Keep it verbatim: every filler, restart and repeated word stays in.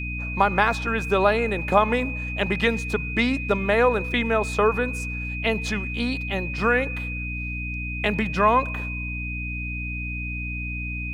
My master is delaying in coming, and begins to beat the male and female servants, and to eat and drink and be drunk.